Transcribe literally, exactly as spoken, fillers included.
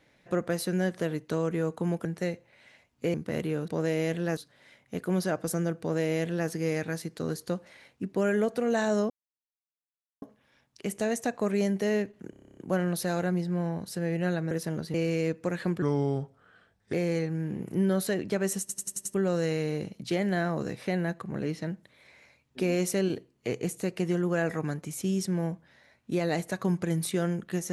apropiación del territorio, cómo crece el imperio, poder, las, eh, cómo se va pasando el poder, las guerras y todo esto. Y por el otro lado, estaba esta corriente, bueno, no sé, ahora mismo se me vino a la mente en los... Eh, por ejemplo, eh, no sé, ya ves este círculo de Jena o de Jena, como le dicen, que es el este que dio lugar al romanticismo y a la, esta comprensión que se